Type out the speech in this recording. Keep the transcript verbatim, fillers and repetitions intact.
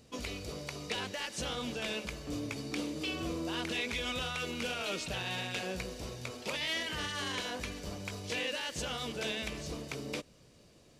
Got that something I think you'll understand when I say that something's